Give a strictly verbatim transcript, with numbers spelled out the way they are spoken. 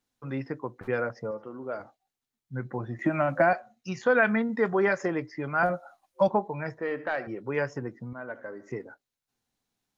donde dice copiar hacia otro lugar. Me posiciono acá y solamente voy a seleccionar, ojo con este detalle, voy a seleccionar la cabecera.